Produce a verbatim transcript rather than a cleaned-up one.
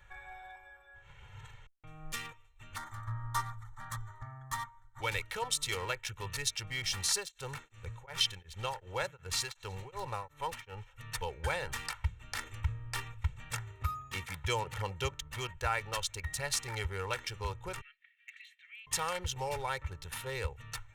When it comes to your electrical distribution system, the question is not whether the system will malfunction, but when. If you don't conduct good diagnostic testing of your electrical equipment, it is three times more likely to fail.